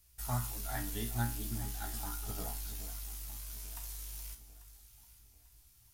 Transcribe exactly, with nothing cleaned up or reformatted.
Und ein Redner gegen den Antrag gehört.